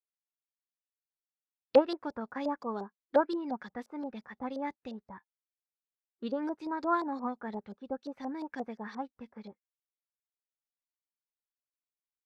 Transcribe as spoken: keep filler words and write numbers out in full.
エリコとカヤコはロビーの片隅で語り合っていた。入り口のドアの方から時々寒い風が入ってくる。